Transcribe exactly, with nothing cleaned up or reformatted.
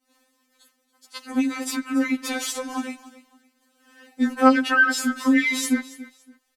I mean, that's a great testimony. You've got to trust the priest.